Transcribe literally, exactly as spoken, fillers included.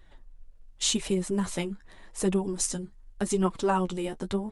"She fears nothing," said Ormiston, as he knocked loudly at the door.